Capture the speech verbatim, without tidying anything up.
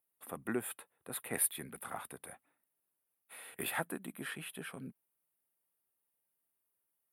verblüfft das Kästchen betrachtete. Ich hatte die Geschichte schon